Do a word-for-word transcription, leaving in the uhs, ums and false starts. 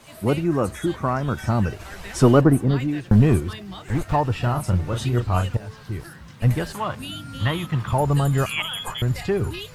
Whether you love true crime or comedy, celebrity interviews or news, you call the shots on What's in Your Podcast here. And guess what? Now you can call them on your too.